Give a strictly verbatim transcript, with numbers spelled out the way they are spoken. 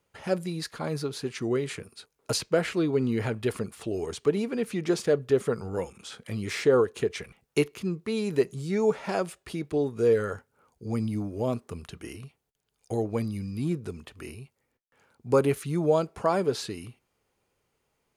have these kinds of situations, especially when you have different floors. But even if you just have different rooms and you share a kitchen, it can be that you have people there when you want them to be or when you need them to be. But if you want privacy,